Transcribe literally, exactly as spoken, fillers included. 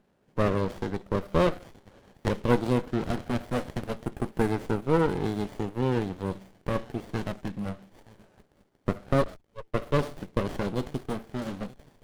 par chez les coiffeurs. Il y a par exemple un coiffeur qui va te couper les cheveux et les cheveux ils vont pas pousser rapidement. Par contre, tu peux faire notre coiffure,